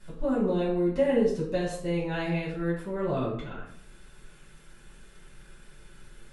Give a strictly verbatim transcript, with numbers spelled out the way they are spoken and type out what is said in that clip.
Upon my word, that is the best thing I have heard for a long time.